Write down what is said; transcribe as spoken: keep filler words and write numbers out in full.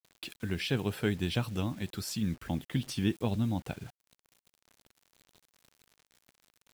Le chèvrefeuille des jardins est aussi une plante cultivée ornementale.